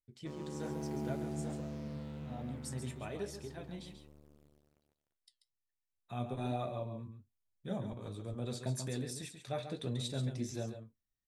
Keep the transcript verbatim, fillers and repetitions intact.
Tiergute Sachen, es gibt gar keine Sachen. Am liebsten hätte ich beides, geht halt nicht. Aber ähm, ja, also wenn man das ganz realistisch betrachtet und nicht dann mit dieser